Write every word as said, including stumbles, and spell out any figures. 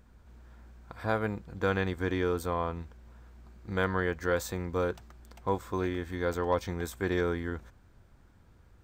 I haven't done any videos on memory addressing, but hopefully if you guys are watching this video, you